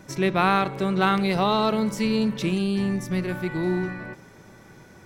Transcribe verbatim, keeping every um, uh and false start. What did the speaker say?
Bart und lange Haare und sie in Jeans mit der Figur.